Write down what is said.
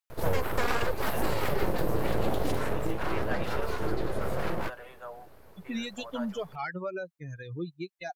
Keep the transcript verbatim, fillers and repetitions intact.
ये जो तुम जो हार्ड वाला कह रहे हो, ये क्या